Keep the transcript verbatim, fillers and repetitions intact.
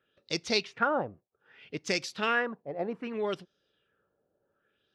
It takes time. It takes time, and anything worth